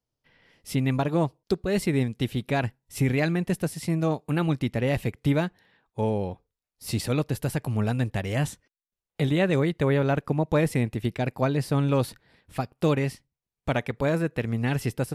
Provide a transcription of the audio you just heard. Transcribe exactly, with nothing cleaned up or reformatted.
Sin embargo, tú puedes identificar si realmente estás haciendo una multitarea efectiva o si solo te estás acumulando en tareas. El día de hoy te voy a hablar cómo puedes identificar cuáles son los factores para que puedas determinar si estás